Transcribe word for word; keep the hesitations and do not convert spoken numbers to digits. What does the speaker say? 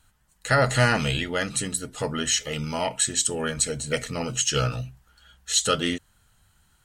Kawakami went on to publish a Marxist-oriented economics journal, Studies.